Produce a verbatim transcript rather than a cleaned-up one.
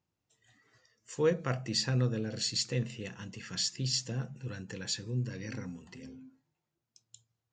Fue partisano de la resistencia antifascista durante la Segunda Guerra Mundial.